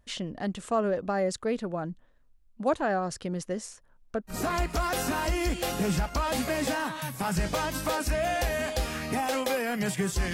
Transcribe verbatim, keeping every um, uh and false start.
and to follow it by as great a one. What I ask him is this, but sai, pode sair, beija, pode beijar, fazer, pode fazer, quero ver me esquecer.